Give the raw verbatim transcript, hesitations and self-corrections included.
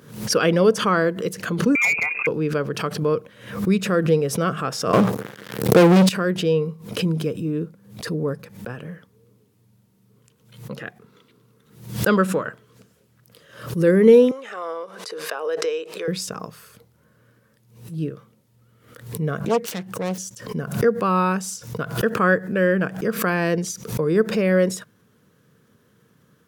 So I know it's hard. It's completely what we've ever talked about. Recharging is not hustle, but recharging can get you to work better. Okay. Number four, learning how to validate yourself. You. Not your checklist, not your boss, not your partner, not your friends or your parents.